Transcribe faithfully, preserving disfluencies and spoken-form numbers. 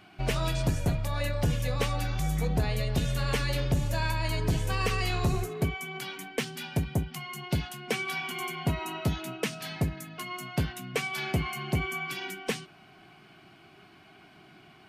Ночью с тобою идем, куда я не знаю, куда я не знаю.